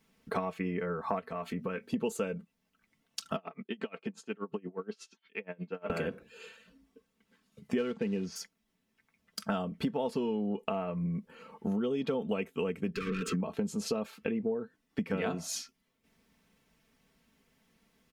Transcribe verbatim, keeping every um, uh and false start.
coffee or hot coffee, but people said um, it got considerably worse. And uh, okay. the other thing is, um, people also um, really don't like the, like the donuts and muffins and stuff anymore because